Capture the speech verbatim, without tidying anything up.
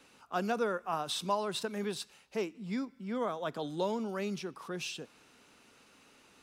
Another uh, smaller step maybe is, hey, you, you are like a Lone Ranger Christian.